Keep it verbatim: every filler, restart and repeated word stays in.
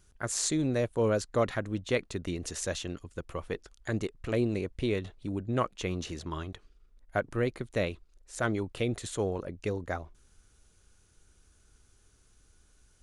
As soon therefore as God had rejected the intercession of the prophet, and it plainly appeared he would not change his mind, at break of day Samuel came to Saul at Gilgal.